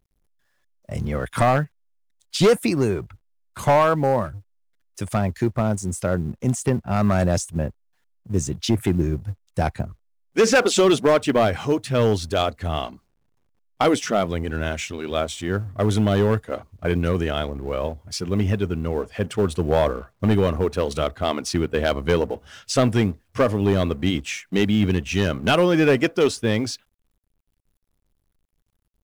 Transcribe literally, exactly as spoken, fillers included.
and your car. Jiffy Lube, car more. To find coupons and start an instant online estimate, visit jiffy lube dot com. This episode is brought to you by Hotels dot com. I was traveling internationally last year. I was in Mallorca. I didn't know the island well. I said, let me head to the north, head towards the water. Let me go on Hotels dot com and see what they have available. Something preferably on the beach, maybe even a gym. Not only did I get those things,